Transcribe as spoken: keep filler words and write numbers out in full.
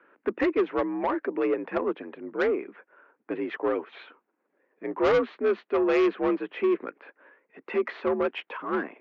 The pig is remarkably intelligent and brave, but he's gross. And grossness delays one's achievement. It takes so much time.